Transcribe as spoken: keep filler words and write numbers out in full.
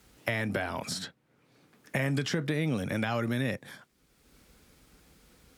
and bounced. And the trip to England, and that would have been it.